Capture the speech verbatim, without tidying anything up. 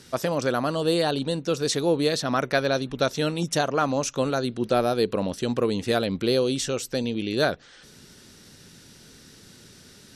Lo hacemos de la mano de Alimentos de Segovia, esa marca de la Diputación, y charlamos con la diputada de Promoción Provincial, Empleo y Sostenibilidad.